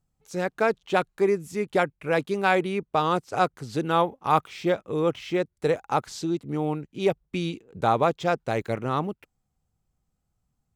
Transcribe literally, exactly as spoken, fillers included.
ژٕ ہیٚککھا چیک کٔرتھ زِ کیٛاہ ٹریکنگ آٮٔۍ ڈی پانژھ، اکھ، زٕ، نوَ، اکھ، شے، أٹھ، شے، ترے، اکھ، سۭتۍ میٚون ایی ایف پی داواہ چھا طے کَرنہٕ آمُت؟